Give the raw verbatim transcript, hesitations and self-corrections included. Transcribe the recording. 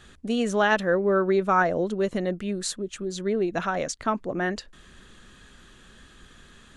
These latter were reviled with an abuse which was really the highest compliment.